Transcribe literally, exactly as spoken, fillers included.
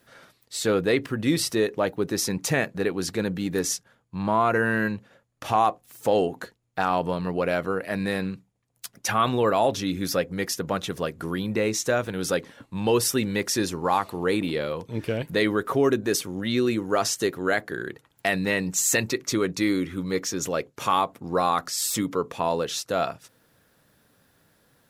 So they produced it like with this intent that it was going to be this modern pop folk album or whatever. And then Tom Lord-Alge, who's like mixed a bunch of like Green Day stuff, and it was like mostly mixes rock radio. Okay. They recorded this really rustic record and then sent it to a dude who mixes like pop, rock, super polished stuff.